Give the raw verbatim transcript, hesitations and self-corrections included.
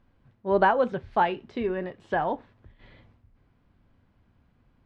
Well, that was a fight, too, in itself.